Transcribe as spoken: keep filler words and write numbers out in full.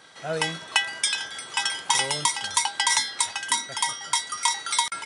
Tá bem. Pronto.